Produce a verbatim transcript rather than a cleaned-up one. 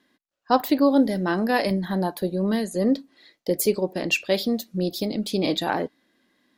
Hauptfiguren der Manga in Hana-to-Yume sind, der Zielgruppe entsprechend, Mädchen im Teenageralter.